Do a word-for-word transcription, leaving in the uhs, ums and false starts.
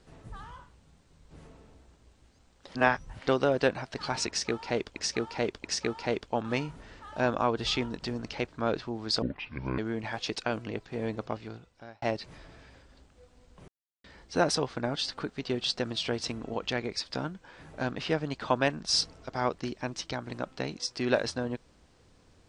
Nah, although I don't have the classic skill cape, skill cape, skill cape on me, um, I would assume that doing the cape emote will result in a rune hatchet only appearing above your uh, head. So that's all for now, just a quick video just demonstrating what Jagex have done. Um, if you have any comments about the anti-gambling updates, do let us know in your